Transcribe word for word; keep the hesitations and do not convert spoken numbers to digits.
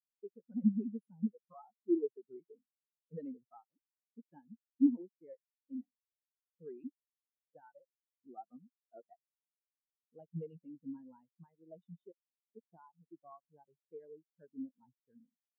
because when I made the sign of the cross, we listed three things. In the name of the Father, the Son, and the Holy Spirit. Amen. Three. Got it. Love them. Okay. Like many things in my life, my relationship with God has evolved throughout a fairly turbulent life journey.